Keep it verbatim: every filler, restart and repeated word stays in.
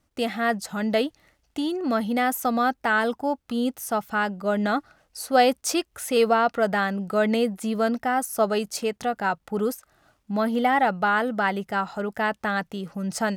त्यहाँ झन्डै तिन महिनासम्म तालको पिँध सफा गर्न स्वैच्छिक सेवा प्रदान गर्ने जीवनका सबै क्षेत्रका पुरुष, महिला र बालबालिकाहरूका ताँती हुन्छन्।